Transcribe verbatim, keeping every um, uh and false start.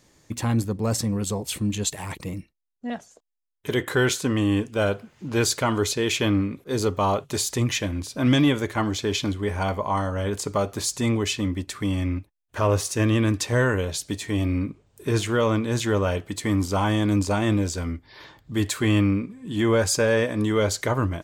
Times the blessing results from just acting. Yes. It occurs to me that this conversation is about distinctions. And many of the conversations we have are, right? It's about distinguishing between Palestinian and terrorist, between Israel and Israelite, between Zion and Zionism, between U S A and U S government.